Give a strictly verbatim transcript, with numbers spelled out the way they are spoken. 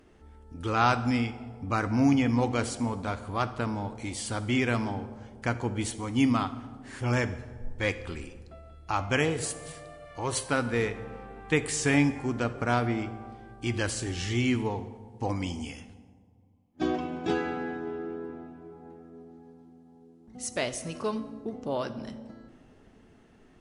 Gladni, bar munje mogasmo da hvatamo i sabiramo, kako bismo njima hleb pekli. A Brest ostade tek senku da pravi i da se živo pominje. S pesnikom u podne.